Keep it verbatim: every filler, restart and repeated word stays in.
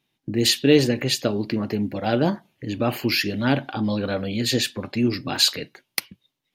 Després d'aquesta última temporada es va fusionar amb el Granollers Esportius Bàsquet.